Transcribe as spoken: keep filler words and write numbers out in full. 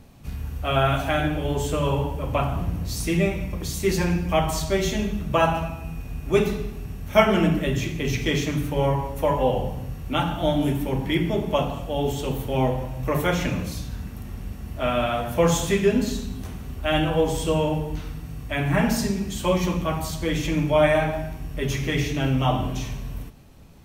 uh, and also but citizen participation, but with permanent edu education for, for all, not only for people, but also for professionals, uh, for students, and also enhancing social participation via education and knowledge.